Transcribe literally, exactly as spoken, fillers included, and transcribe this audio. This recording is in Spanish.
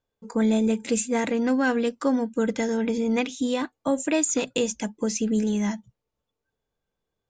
Con la electricidad renovable como portadores de energía ofrece esta posibilidad.